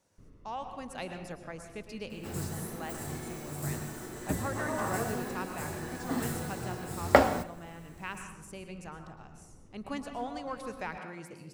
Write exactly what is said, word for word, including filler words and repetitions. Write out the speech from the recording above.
All Quince items are priced fifty to eighty percent less than similar brands. By partnering directly with top factories, Quince cuts out the cost of the middleman and passes the savings on to us. And Quince only works with factories that use